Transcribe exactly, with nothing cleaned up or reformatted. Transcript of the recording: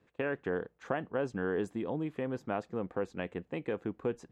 character, Trent Reznor is the only famous masculine person I can think of who puts